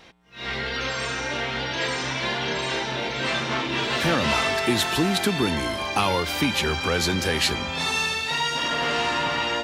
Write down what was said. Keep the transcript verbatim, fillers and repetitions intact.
Paramount is pleased to bring you our feature presentation.